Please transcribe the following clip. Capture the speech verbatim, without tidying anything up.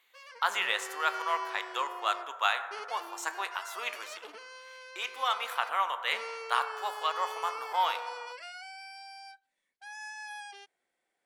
আজি ৰেষ্টুৰাখনৰ খাদ্যৰ সোৱাদটো পাই মই সঁচাকৈ আচৰিত হৈছিলোঁ। এইটো আমি সাধাৰণতে তাত পোৱা সোৱাদৰ সমান নহয়।